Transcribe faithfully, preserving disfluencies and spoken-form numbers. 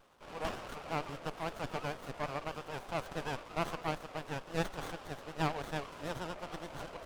Worauf dieser Freizeit oder separadamente do jest czas, kiedy nasze państwo będzie jeszcze szybciej zmieniało się, nie że to będzie